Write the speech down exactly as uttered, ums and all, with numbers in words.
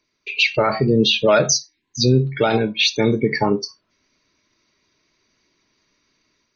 deutschsprachigen Schweiz sind kleine Bestände bekannt.